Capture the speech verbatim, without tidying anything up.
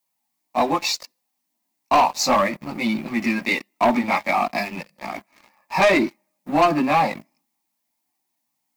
I watched. Oh, sorry. Let me let me do the bit. I'll be Macca, and you know, hey, why the name?